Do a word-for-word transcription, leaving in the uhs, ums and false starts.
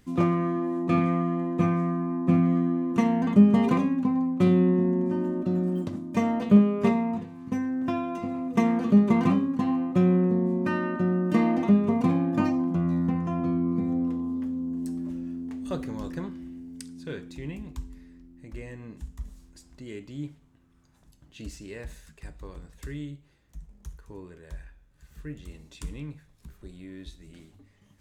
Welcome, welcome. So, tuning, again, D A D, G C F, capo on three, call it a Phrygian tuning. If we use the